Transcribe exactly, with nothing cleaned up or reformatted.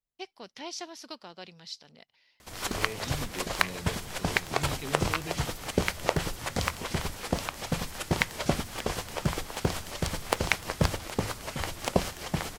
結構代謝はすごく上がりましたね。すごえー、いいく。ですね。でも、それ、そんだけ運動できたっていうのは、